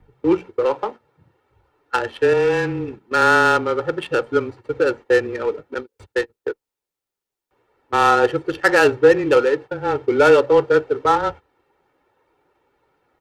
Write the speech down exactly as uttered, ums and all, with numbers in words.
شفتوش بصراحة عشان ما ما بحبش الافلام المسلسلات الاسباني او الافلام الاسباني كده. ما شفتش حاجة اسباني، لو لقيت فيها كلها يعتبر تلات ارباعها